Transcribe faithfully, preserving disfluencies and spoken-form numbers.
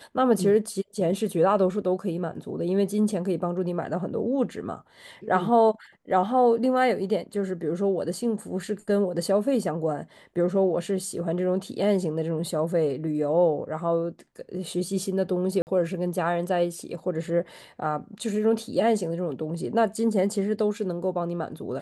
那么其实金钱是绝大多数都可以满足的，因为金钱可以帮助你买到很多物质嘛。然嗯后，然后另外有一点就是，比如说我的幸福是跟我的消费相关，比如说我是喜欢这种体验型的这种消费，旅游，然后呃学习新的东西，或者是跟家人在一起，或者是啊、就是这种体验型的这种东西，那金钱其实都是能够帮你满足的。